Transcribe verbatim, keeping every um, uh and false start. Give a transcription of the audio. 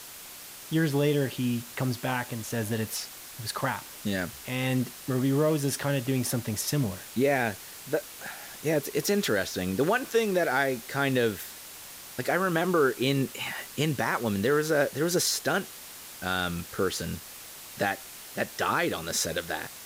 years later, he comes back and says that it's it was crap. Yeah. And Ruby Rose is kind of doing something similar. Yeah. The, yeah, it's, it's interesting. The one thing that I kind of, like, I remember in in Batwoman, there was a there was a stunt um, person that that died on the set of that.